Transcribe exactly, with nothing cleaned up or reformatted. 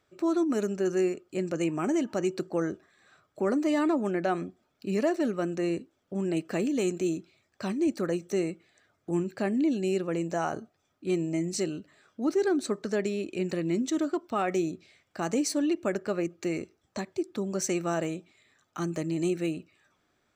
எப்போதும் இருந்தது என்பதை மனதில் பதித்துக்கொள். குழந்தையான உன்னிடம் இரவில் வந்து உன்னை கையிலேந்தி கண்ணை துடைத்து உன் கண்ணில் நீர் வழிந்தால் என் நெஞ்சில் உதிரம் சொட்டுதடி என்று நெஞ்சுருக பாடி கதை சொல்லி படுக்க வைத்து தட்டி தூங்க செய்வாரே, அந்த நினைவை